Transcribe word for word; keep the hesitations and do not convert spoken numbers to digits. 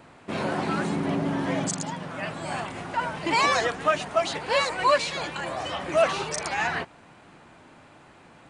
Push, push it. Push. Push.